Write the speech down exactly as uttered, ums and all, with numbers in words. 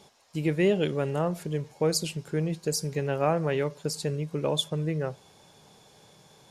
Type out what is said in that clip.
Die Gewehre übernahm für den preußischen König dessen Generalmajor Christian Nikolaus von Linger.